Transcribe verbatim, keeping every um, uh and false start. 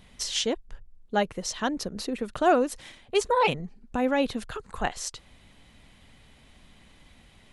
This ship, like this handsome suit of clothes, is mine by right of conquest.